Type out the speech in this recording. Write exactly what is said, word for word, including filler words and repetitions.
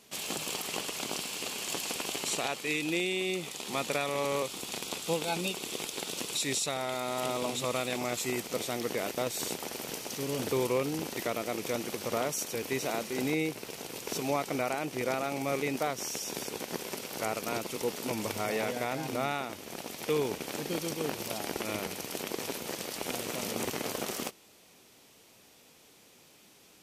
Saat ini material vulkanik sisa longsoran yang masih tersangkut di atas turun turun dikarenakan hujan cukup deras. Jadi saat ini semua kendaraan dilarang melintas karena cukup membahayakan. Nah, tuh, tuh, tuh, tuh. Nah.